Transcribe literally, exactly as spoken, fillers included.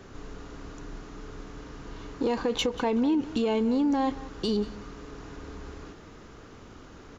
Я хочу камиль и амина и